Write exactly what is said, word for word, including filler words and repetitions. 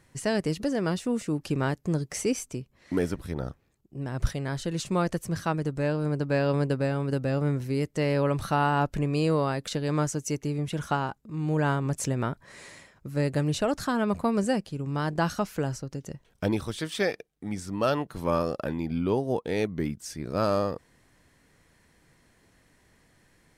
בסרט יש בזה משהו שהוא כמעט נרקסיסטי. מאיזה בחינה? מהבחינה של לשמוע את עצמך מדבר ומדבר ומדבר ומדבר ומביא את uh, עולמך הפנימי או ההקשרים האסוציאטיביים שלך מול המצלמה. וגם לשאול אותך על המקום הזה, כאילו, מה הדחף לעשות את זה? אני חושב שמזמן כבר אני לא רואה ביצירה